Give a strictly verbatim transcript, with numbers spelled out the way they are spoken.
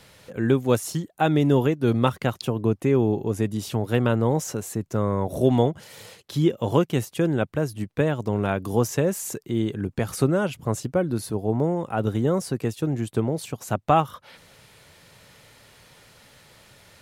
Le voici, Aménorrhée de Marc-Arthur Gauthier aux, aux éditions Rémanence. C'est un roman qui re-questionne la place du père dans la grossesse. Et le personnage principal de ce roman, Adrien, se questionne justement sur sa part